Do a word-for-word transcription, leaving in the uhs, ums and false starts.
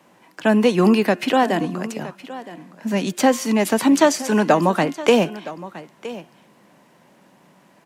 그런데 용기가 필요하다는 거죠. 그래서 이 차 수준에서 삼 차 수준으로 넘어갈 때